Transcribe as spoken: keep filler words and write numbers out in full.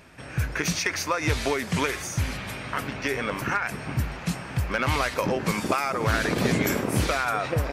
Cause chicks love your boy Blitz. I be getting them hot. Man, I'm like an open bottle, how they give me the style.